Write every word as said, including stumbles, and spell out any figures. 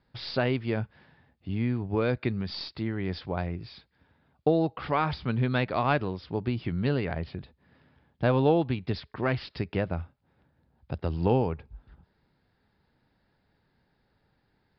Saviour, you work in mysterious ways. All craftsmen who make idols will be humiliated. They will all be disgraced together. But the Lord